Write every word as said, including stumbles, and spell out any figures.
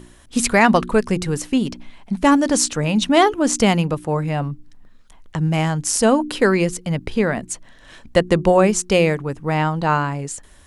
He scrambled quickly to his feet and found that a strange man was standing before him. A man so curious in appearance that the boy stared with round eyes.